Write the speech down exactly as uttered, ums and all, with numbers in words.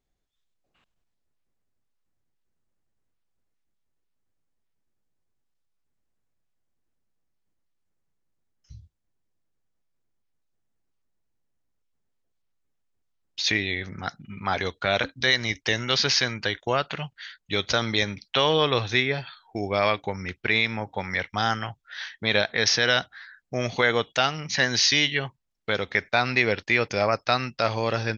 Sí, Ma- Mario Kart de Nintendo sesenta y cuatro. Yo también todos los días jugaba con mi primo, con mi hermano. Mira, ese era un juego tan sencillo, pero que tan divertido, te daba tantas horas de